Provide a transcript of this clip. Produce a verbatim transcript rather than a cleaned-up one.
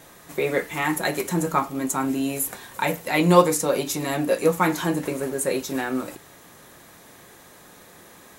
favorite pants. I get tons of compliments on these. I, I know they're still H and M. You'll find tons of things like this at H and M.